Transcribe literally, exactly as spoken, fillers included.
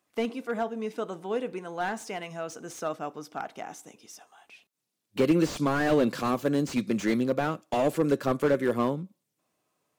Thank you for helping me fill the void of being the last standing host of the Self-Helpless podcast. Thank you so much. Getting the smile and confidence you've been dreaming about, all from the comfort of your home?